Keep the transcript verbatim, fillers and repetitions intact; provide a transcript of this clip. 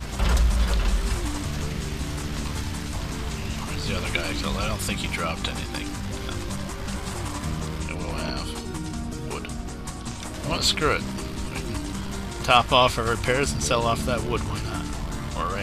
Where's the other guy? I don't think he dropped anything. It will have wood. Well, screw it. We can top off our repairs and sell off that wood. Why not? Or right.